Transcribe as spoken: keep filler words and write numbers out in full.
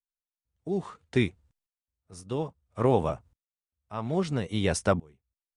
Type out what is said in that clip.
Ух ты! Здорово! А можно и я с тобой?